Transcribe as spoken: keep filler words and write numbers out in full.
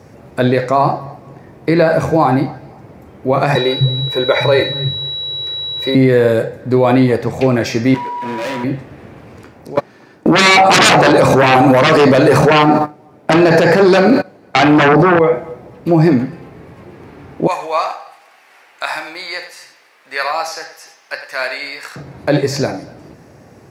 اللقاء إلى إخواني وأهلي في البحرين في ديوانية أخونا شبيب النعيمي، وأراد الإخوان ورغب الإخوان أن نتكلم عن موضوع مهم، وهو أهمية دراسة التاريخ الإسلامي.